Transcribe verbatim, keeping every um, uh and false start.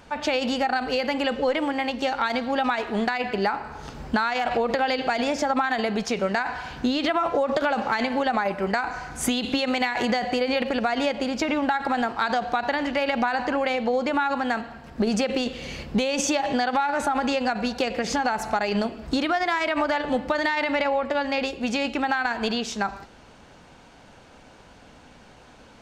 പക്ഷേ ഏകീകരണം ഏതെങ്കിലും ഒരു മുന്നണിക്ക് അനുകൂലമായി ഉണ്ടായിട്ടില്ല. നായർ വോട്ടുകളിൽ വലിയ ശതമാനം ലഭിച്ചിട്ടുണ്ട്. ഈഴവ വോട്ടുകളും അനുകൂലമായിട്ടുണ്ട്. സി പി എമ്മിന് ഇത് തിരഞ്ഞെടുപ്പിൽ വലിയ തിരിച്ചടി ഉണ്ടാക്കുമെന്നും അത് പത്തനംതിട്ടയിലെ ഫലത്തിലൂടെ ബോധ്യമാകുമെന്നും ബി ജെ പി ദേശീയ നിർവാഹക സമിതി അംഗം പി കെ കൃഷ്ണദാസ് പറയുന്നു. ഇരുപതിനായിരം മുതൽ മുപ്പതിനായിരം വരെ വോട്ടുകൾ നേടി വിജയിക്കുമെന്നാണ് നിരീക്ഷണം.